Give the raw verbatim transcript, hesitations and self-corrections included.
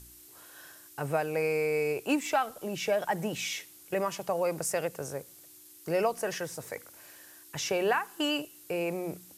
אבל אי אפשר להישאר אדיש למה שאתה רואה בסרט הזה, ללא צל של ספק. השאלה היא,